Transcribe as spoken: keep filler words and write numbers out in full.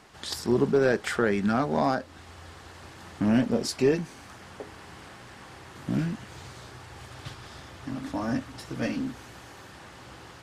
Just a little bit of that tray, not a lot. Alright, that's good. Alright. And apply it to the vein.